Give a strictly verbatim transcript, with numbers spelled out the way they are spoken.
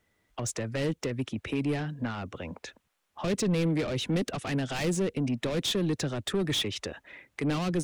aus der Welt der Wikipedia nahebringt. Heute nehmen wir euch mit auf eine Reise in die deutsche Literaturgeschichte, genauer gesagt